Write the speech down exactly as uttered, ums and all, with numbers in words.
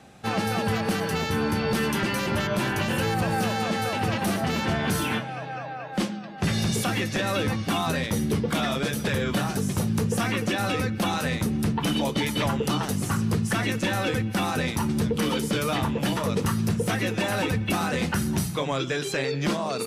Psychedelic party, cada vez te vas. Psychedelic party, un poquito más. Psychedelic party, tú eres el amor. Psychedelic party, como el del Señor.